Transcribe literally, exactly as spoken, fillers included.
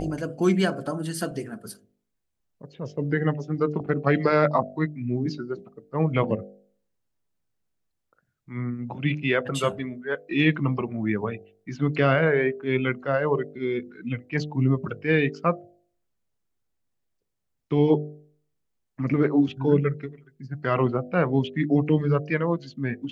मतलब कोई भी आप बताओ, मुझे सब देखना पसंद। अच्छा, सब देखना पसंद है तो फिर भाई मैं आपको एक मूवी सजेस्ट करता हूँ, लवर। हम्म, घुरी की है, अच्छा। पंजाबी मूवी है, एक नंबर मूवी है भाई। इसमें क्या है, एक लड़का है और एक लड़के स्कूल में पढ़ते हैं एक साथ। तो मतलब उसको, हम्म। लड़के को लड़की से प्यार हो जाता है, वो उसकी ऑटो में जाती है ना, वो जिसमें